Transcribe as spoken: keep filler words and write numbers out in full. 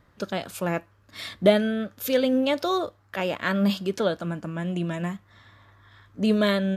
tuh kayak flat. Dan feelingnya tuh kayak aneh gitu loh teman-teman, dimana dimana